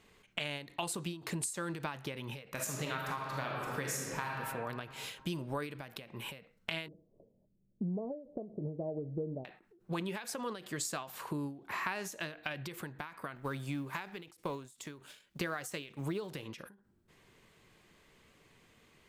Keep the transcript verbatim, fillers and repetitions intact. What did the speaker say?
and also being concerned about getting hit. That's something I've talked about with Chris and Pat before, and like being worried about getting hit. And my assumption has always been that when you have someone like yourself who has a, a different background where you have been exposed to, dare I say it, real danger,